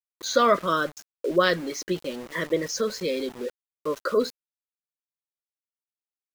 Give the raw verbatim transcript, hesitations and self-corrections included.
Sauropods, widely speaking, have been associated with both coastal